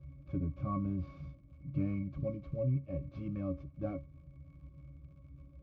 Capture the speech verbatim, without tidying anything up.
to the Thomas Gang twenty twenty at gmail dot com.